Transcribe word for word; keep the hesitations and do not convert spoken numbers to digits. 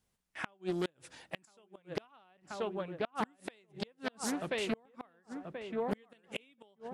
how we live. And so when God, so when God through faith gives us a pure heart, a pure, we are then able